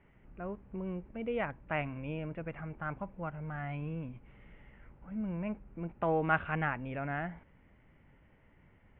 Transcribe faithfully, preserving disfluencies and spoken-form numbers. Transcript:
แล้วมึงไม่ได้อยากแต่งนี่มึงจะไปทำตามครอบครัวทำไมโอ้ยมึงแม่งมึงโตมาขนาดนี้แล้วนะ